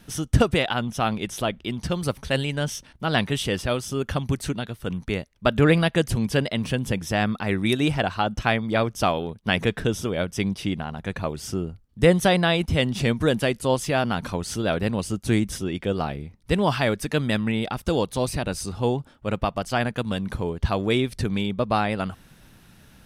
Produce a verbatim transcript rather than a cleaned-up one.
是特别肮脏。It's like in terms of cleanliness， 那两个学校是看不出那个分别。But during 那个从政 entrance exam， I really had a hard time 要找哪个科室我要进去拿哪个考试。Then 在那一天全部人在坐下拿考试了 Then 我是最迟一个来 Then 我还有这个 memory After 我坐下的时候我的爸爸在那个门口他 wave to me bye bye 然后